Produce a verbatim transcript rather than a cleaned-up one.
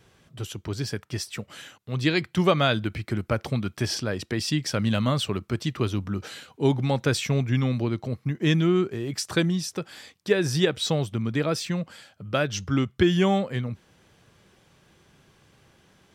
de se poser cette question. On dirait que tout va mal depuis que le patron de Tesla et SpaceX a mis la main sur le petit oiseau bleu. Augmentation du nombre de contenus haineux et extrémistes, quasi-absence de modération, badge bleu payant et non